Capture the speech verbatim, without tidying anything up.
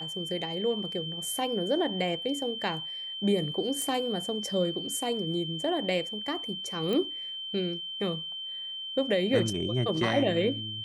xuống dưới đáy luôn, mà kiểu nó xanh, nó rất là đẹp ấy, xong cả biển cũng xanh mà xong trời cũng xanh, kiểu nhìn rất là đẹp, xong cát thì trắng. Ừ, ừ. Lúc đấy kiểu Em chị nghĩ muốn Nha ở mãi Trang đấy.